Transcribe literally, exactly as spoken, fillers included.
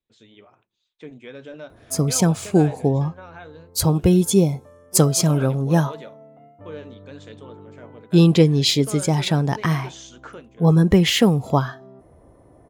十一吧。就你觉得真的走向复活，从卑贱走向荣耀。或者你跟谁做了什么事儿，或者因着你十字架上的爱，我们被圣化，